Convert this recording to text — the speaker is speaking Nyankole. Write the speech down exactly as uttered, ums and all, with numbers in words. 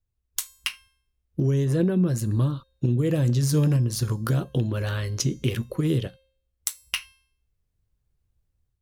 Weza n'amazima ngu erangi zoona niziruga omu rangi erikwera?